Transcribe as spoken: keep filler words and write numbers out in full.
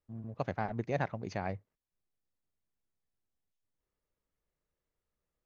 Ừ, có phải fan bê tê ét thật không vậy trời?